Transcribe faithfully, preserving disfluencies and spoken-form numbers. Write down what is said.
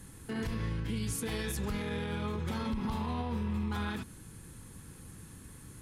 He says, welcome home, my